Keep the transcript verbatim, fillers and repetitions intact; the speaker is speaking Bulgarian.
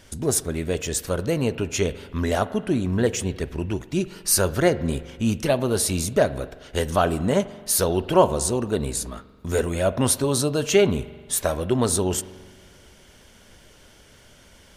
Сблъсквали вече с твърдението, че млякото и млечните продукти са вредни и трябва да се избягват, едва ли не са отрова за организма. Вероятно сте озадачени. Става дума за